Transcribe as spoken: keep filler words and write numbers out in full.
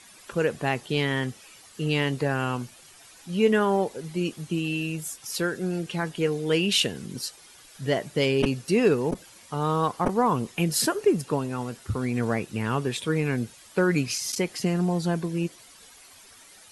put it back in. And, um, you know, the these certain calculations that they do uh, are wrong. And something's going on with Purina right now. There's three hundred thirty-six animals, I believe,